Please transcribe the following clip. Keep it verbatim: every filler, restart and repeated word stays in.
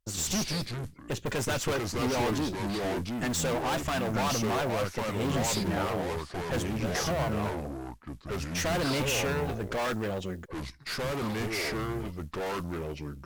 It's because that's what we all do. And so I find a lot of my work at the agency now has become try to make sure that the guardrails are good. Try to make sure that the guardrails are good.